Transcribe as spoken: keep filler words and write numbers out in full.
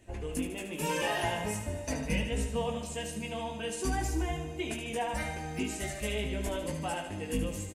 Cuando ni me miras, que desconoces mi nombre, eso es mentira. Dices que yo no hago parte de los